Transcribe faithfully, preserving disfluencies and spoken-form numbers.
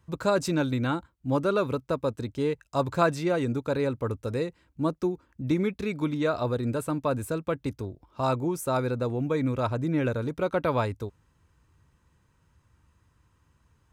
ಅಬ್ಖಾಝಿನಲ್ಲಿನ ಮೊದಲ ವೃತ್ತಪತ್ರಿಕೆ ಅಬ್ಖಾಜಿಯಾ ಎಂದು ಕರೆಯಲ್ಪಡುತ್ತದೆ ಮತ್ತು ಡಿಮಿಟ್ರಿ ಗುಲಿಯಾ ಅವರಿಂದ ಸಂಪಾದಿಸಲ್ಪಟ್ಟಿತು ಹಾಗೂ ಸಾವಿರದ ಒಂಬೈನೂರ ಹದಿನೇಳರಲ್ಲಿ ಪ್ರಕಟವಾಯಿತು.